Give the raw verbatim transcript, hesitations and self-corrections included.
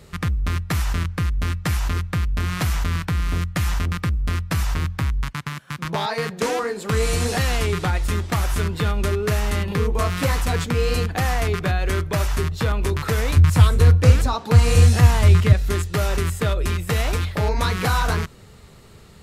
Buy a Doran's ring. Hey, buy two pots some jungle land. Blue buff can't touch me. Hey, better buff the jungle crate. Time to bait top lane. Hey, get first blood, it's so easy.